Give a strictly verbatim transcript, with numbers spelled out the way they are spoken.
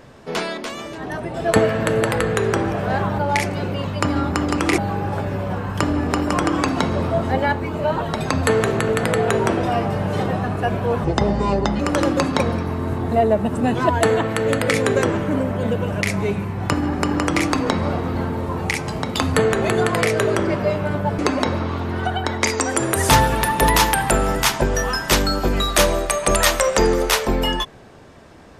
Hanapin ko na po. Parang gawa niya meeting niyo. Hanapin ko. Lalabas na siya.